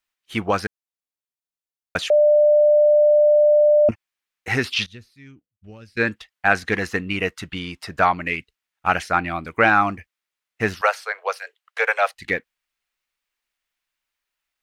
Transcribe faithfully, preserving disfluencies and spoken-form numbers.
he wasn't much. His jiu-jitsu wasn't as good as it needed to be to dominate Adesanya on the ground. His wrestling wasn't good enough to get